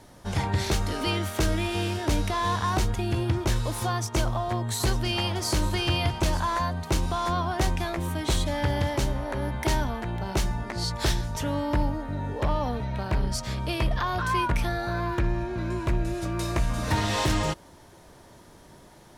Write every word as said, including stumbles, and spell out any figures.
Du vill för eviga allting, och fast jag också vill så vet jag att vi bara kan försöka hoppas, tro och hoppas i allt vi kan.